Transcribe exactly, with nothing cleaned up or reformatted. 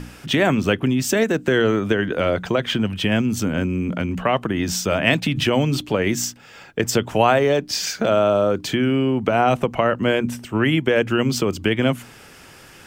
Gems, like when you say that they're they're a collection of gems and and properties, uh, Auntie Joan's place, it's a quiet uh, two bath apartment, three bedrooms, so it's big enough